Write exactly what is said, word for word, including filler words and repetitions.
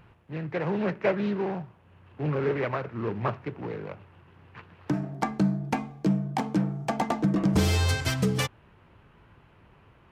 Mientras uno está vivo, uno debe amar lo más que pueda.